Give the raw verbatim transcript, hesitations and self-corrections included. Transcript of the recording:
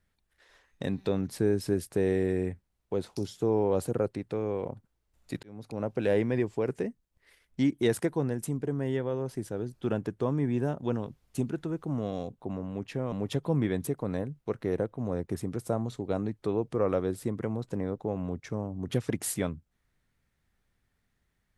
Entonces, este, pues justo hace ratito sí tuvimos como una pelea ahí medio fuerte. Y, y es que con él siempre me he llevado así, ¿sabes? Durante toda mi vida, bueno, siempre tuve como, como mucha, mucha convivencia con él, porque era como de que siempre estábamos jugando y todo, pero a la vez siempre hemos tenido como mucho, mucha fricción.